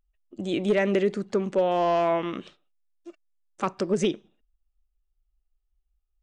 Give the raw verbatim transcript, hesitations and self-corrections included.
di, di rendere tutto un po' fatto così.